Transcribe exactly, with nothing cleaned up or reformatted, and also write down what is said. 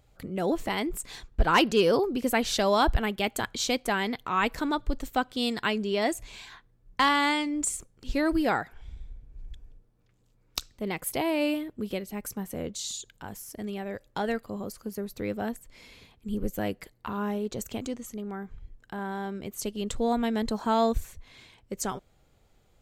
No offense, but I do, because I show up and I get do- shit done. I come up with the fucking ideas, and here we are. The next day, we get a text message, us and the other other co-host, because there was three of us, and he was like, I just can't do this anymore. Um, it's taking a toll on my mental health. It's not